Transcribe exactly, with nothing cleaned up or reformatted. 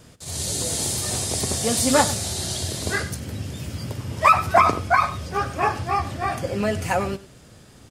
Yan si Ma. मैले थाहा